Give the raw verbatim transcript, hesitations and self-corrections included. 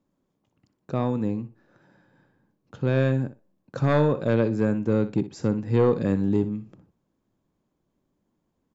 Gao Ning, Claire Carl Alexander Gibson Hill and Lim